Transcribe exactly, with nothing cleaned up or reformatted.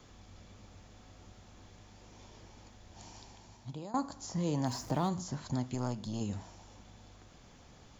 Реакция иностранцев на Пелагею.